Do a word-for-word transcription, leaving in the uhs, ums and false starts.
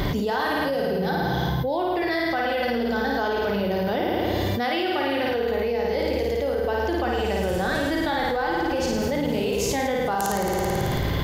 இது யாருக்கு அப்படின்னா ஓட்டுநர் பணியிடங்களுக்கான காலி பணியிடங்கள். நிறைய பணியிடங்கள் கிடையாது, கிட்டத்தட்ட ஒரு பத்து பணியிடங்கள் தான். இதுக்கான குவாலிஃபிகேஷன் வந்து நீங்கள் எயிட் ஸ்டாண்டர்ட் பாஸ் ஆகிருக்கணும்.